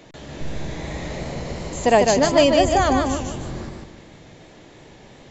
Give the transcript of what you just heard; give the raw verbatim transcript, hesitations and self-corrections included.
Срочно выйду замуж.